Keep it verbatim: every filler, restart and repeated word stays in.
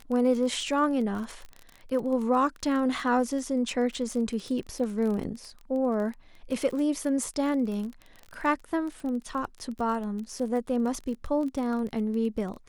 When it is strong enough, it will rock down houses and churches into heaps of ruins, or, if it leaves them standing, crack them from top to bottom so that they must be pulled down and rebuilt.